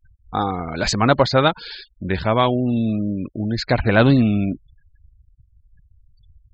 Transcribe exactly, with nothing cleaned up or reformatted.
a, la semana pasada dejaba un, un escarcelado in,